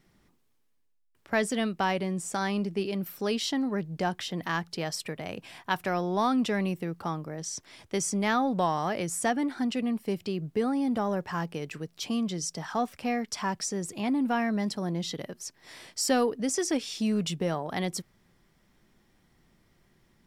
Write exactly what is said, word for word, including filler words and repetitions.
President Biden signed the Inflation Reduction Act yesterday after a long journey through Congress. This now law is a seven hundred fifty billion dollars package with changes to healthcare, taxes, and environmental initiatives. So this is a huge bill, and it's